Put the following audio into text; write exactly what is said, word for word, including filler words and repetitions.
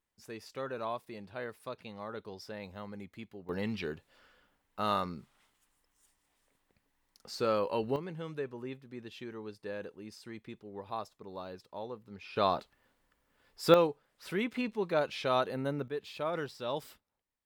they started off the entire fucking article saying how many people were injured. Um, so, a woman whom they believed to be the shooter was dead. At least three people were hospitalized, all of them shot. So, three people got shot, and then the bitch shot herself.